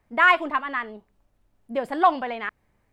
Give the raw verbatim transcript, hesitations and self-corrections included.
ได้คุณทัพอนันต์เดี๋ยวฉันลงไปเลยนะ